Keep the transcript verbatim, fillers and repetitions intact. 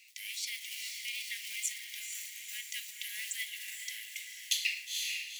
Tutaisha Jumapili na mwezi utakofuata utaanza Jumatatu.